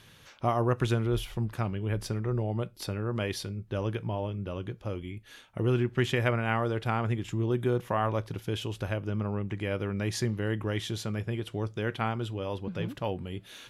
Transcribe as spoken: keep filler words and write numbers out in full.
Uh, our representatives from coming, we had Senator Norment, Senator Mason, Delegate Mullen, Delegate Pogge. I really do appreciate having an hour of their time. I think it's really good for our elected officials to have them in a room together, and they seem very gracious, and they think it's worth their time as well, as what mm-hmm. they've told me.